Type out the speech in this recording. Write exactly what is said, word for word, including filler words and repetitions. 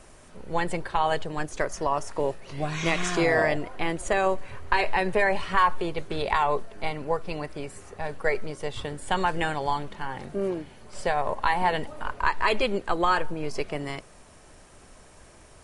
One's in college and one starts law school wow. next year, and and so I, I'm very happy to be out and working with these uh, great musicians. Some I've known a long time. Mm. So I had an I, I did a lot of music in the